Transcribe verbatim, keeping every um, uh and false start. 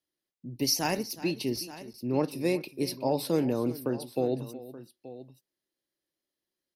Beside its beaches, Noordwijk is also known for its bulb.